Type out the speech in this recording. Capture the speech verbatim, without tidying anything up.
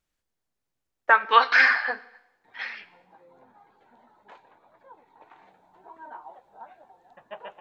Tampoco.